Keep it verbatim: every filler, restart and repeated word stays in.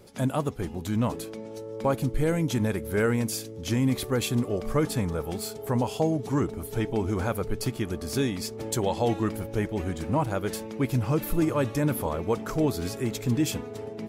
and other people do not. By comparing genetic variants, gene expression or protein levels from a whole group of people who have a particular disease to a whole group of people who do not have it, we can hopefully identify what causes each condition.